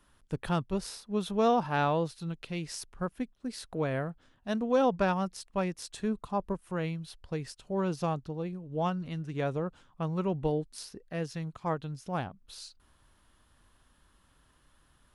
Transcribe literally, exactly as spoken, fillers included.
The compass was well housed in a case perfectly square and well balanced by its two copper frames placed horizontally, one in the other, on little bolts as in Cardan's lamps.